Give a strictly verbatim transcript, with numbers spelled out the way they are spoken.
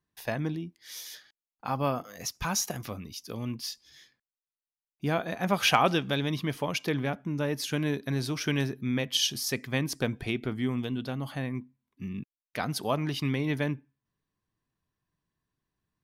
Family, aber es passt einfach nicht. Und ja, einfach schade, weil wenn ich mir vorstelle, wir hatten da jetzt schon eine, eine so schöne Match-Sequenz beim Pay-Per-View und wenn du da noch einen ganz ordentlichen Main-Event